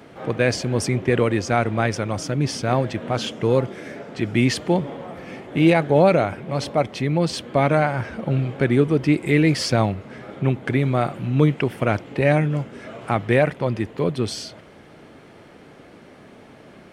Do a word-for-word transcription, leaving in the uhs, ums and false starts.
pudéssemos interiorizar mais a nossa missão de pastor, de bispo. E agora nós partimos para um período de eleição, num clima muito fraterno, aberto, onde todos